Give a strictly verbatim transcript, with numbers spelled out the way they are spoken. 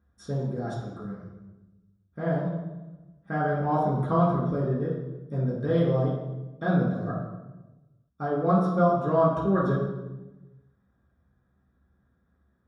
Saint Gastelgrim. And, having often contemplated it in the daylight and the dark, I once felt drawn towards it